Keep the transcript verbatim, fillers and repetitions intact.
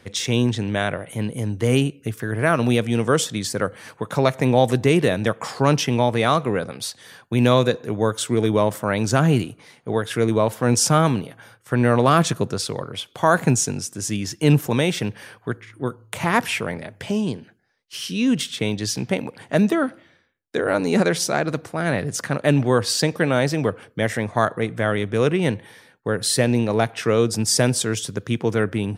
a change in matter, and, and they, they figured it out. And we have universities that are we're collecting all the data, and they're crunching all the algorithms. We know that it works really well for anxiety. It works really well for insomnia, for neurological disorders, Parkinson's disease, inflammation. We're, we're capturing that pain, huge changes in pain. And they're they're on the other side of the planet. It's kind of, and we're synchronizing, we're measuring heart rate variability, and we're sending electrodes and sensors to the people that are being